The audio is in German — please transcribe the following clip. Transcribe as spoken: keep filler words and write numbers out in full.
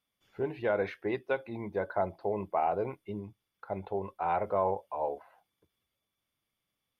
Fünf Jahre später ging der Kanton Baden in Kanton Aargau auf.